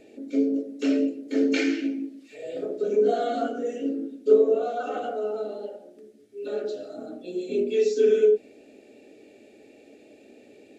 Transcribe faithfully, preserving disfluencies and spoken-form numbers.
न जाने किस